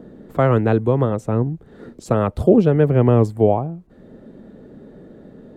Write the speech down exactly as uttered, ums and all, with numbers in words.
faire un album ensemble sans trop jamais vraiment se voir.